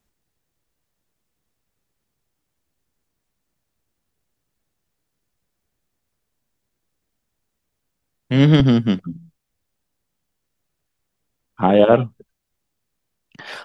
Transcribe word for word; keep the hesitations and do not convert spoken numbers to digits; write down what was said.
हम्म हम्म हम्म हम्म हम्म। हाँ यार।